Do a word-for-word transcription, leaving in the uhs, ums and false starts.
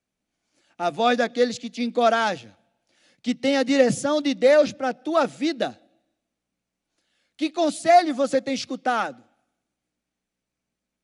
A voz daqueles que te encorajam, que tem a direção de Deus para a tua vida. Que conselho você tem escutado?